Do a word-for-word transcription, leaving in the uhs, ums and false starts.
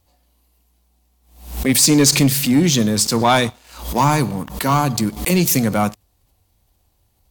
We've seen his confusion as to why, why won't God do anything about